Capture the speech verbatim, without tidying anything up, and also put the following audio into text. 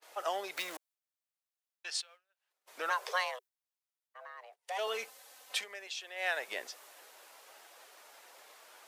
Not only be Minnesota, they're not playing. They're not in Philly. Too many shenanigans.